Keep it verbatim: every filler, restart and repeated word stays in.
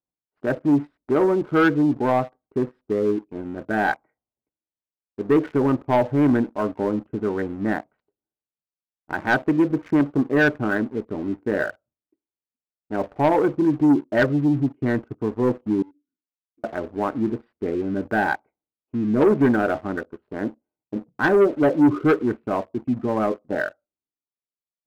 Stephanie still encouraging Brock to stay in the back. The Big Show and Paul Heyman are going to the ring next. I have to give the champ some airtime, it's only fair. Now, Paul is going to do everything he can to provoke you, but I want you to stay in the back. He knows you're not one hundred percent, and I won't let you hurt yourself if you go out there.